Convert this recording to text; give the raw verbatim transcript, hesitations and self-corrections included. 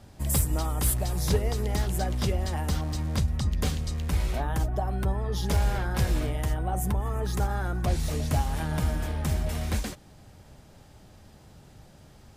Но скажи мне, зачем это нужно? Невозможно больше ждать.